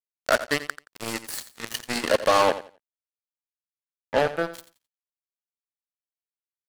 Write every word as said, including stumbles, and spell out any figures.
I think it's usually about almost